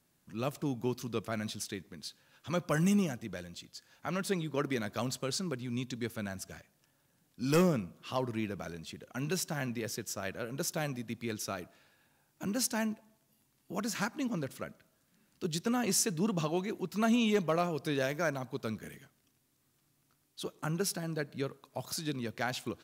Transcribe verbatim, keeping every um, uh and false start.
love to go through the financial statements. हमें पढ़नी नहीं आती balance sheets. I'm not saying you got to be an accounts person, but you need to be a finance guy. Learn how to read a balance sheet. Understand the asset side, or understand the D P L side. Understand what is happening on that front. तो जितना इससे दूर भागोगे उतना ही ये बड़ा होते जाएगा और आपको तंग करेगा. So understand that your oxygen, your cash flow.